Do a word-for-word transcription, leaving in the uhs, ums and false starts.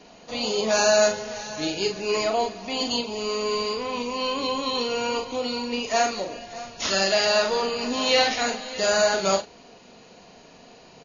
فيها بإذن ربهم من كل أمر سلام هي حتى مطلع